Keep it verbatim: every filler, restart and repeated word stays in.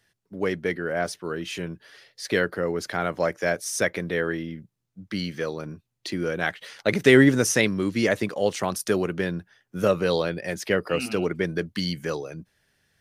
way bigger aspiration. Scarecrow was kind of like that secondary B villain to an action. Like if they were even the same movie, I think Ultron still would have been the villain and Scarecrow mm. still would have been the B villain.